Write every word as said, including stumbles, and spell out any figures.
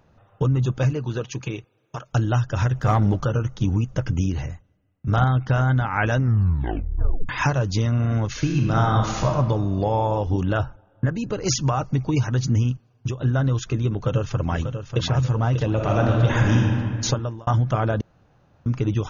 उनमें जो पहले गुजर चुके, और अल्लाह का हर काम मुकर्रर की हुई तकदीर है। मा कान अलन हरजन फीमा फरदल्लाहु लह, नबी पर इस बात में कोई हरज नहीं जो अल्लाह ने उसके लिए मुकर्रर फरमाई। इरशाद फरमाया कि अल्लाह ताला ने अपने हबीब सल्लल्लाहु तआला अलैहि वसल्लम के लिए जो